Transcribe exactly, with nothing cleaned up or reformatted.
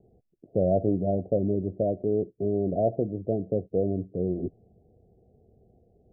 So I think that would play a major factor. And also just don't trust Brandon Staley.